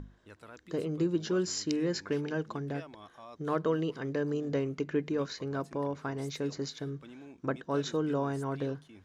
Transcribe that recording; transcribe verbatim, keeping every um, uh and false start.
The individual's serious criminal conduct not only undermine the integrity of Singapore financial system but also law and order.